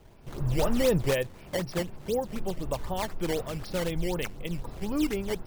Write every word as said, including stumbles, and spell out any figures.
One man dead and sent four people to the hospital on Sunday morning, including a